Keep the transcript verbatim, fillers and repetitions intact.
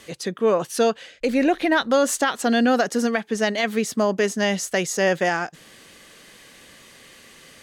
to growth. So if you're looking at those stats, and I know that doesn't represent every small business they survey at,